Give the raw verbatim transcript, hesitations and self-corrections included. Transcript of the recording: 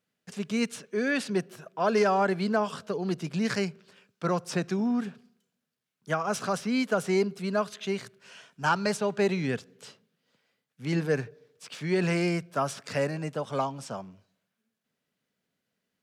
Wie geht es uns mit alle Jahre Weihnachten um mit die gleiche Prozedur? Ja, es kann sein, dass eben die Weihnachtsgeschichte nicht mehr so berührt, weil wir das Gefühl haben, das kennen wir doch langsam.